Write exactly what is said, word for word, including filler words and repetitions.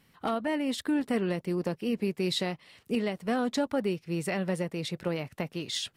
A bel- és külterületi utak építése, illetve a csapadékvíz elvezetési projektek is.